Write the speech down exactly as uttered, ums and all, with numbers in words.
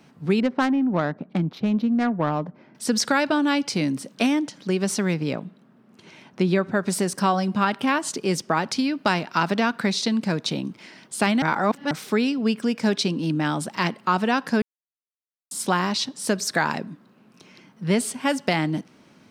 redefining work and changing their world, subscribe on iTunes and leave us a review. The Your Purpose is Calling podcast is brought to you by Avada Christian Coaching. Sign up for our free weekly coaching emails at avada coaching slash subscribe. This has been